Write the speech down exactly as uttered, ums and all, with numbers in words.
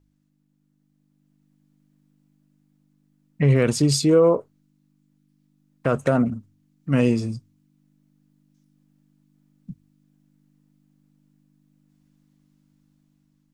Ejercicio katana, me dices.